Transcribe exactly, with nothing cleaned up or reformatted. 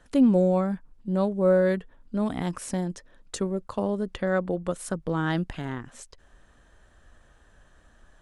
Nothing more, no word, no accent to recall the terrible but sublime past.